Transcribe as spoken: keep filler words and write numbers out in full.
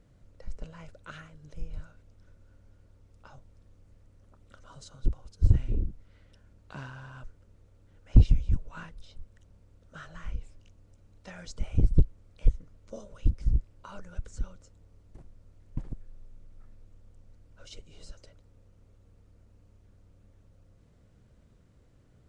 That's the life I live. Oh, I'm also supposed to say, um, make sure you watch my life Thursdays in four weeks. All new episodes. Oh shit, you hear something?